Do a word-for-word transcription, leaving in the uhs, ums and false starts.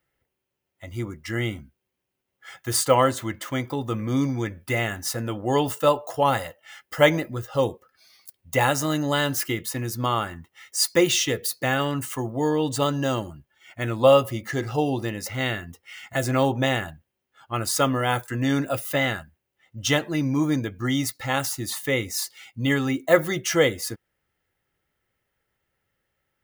and he would dream. The stars would twinkle, the moon would dance, and the world felt quiet, pregnant with hope. Dazzling landscapes in his mind, spaceships bound for worlds unknown, and a love he could hold in his hand as an old man. On a summer afternoon, a fan, gently moving the breeze past his face, nearly every trace of